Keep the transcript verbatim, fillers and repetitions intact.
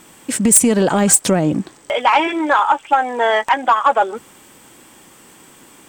كيف بيصير الاي سترين؟ العين اصلا عندها عضل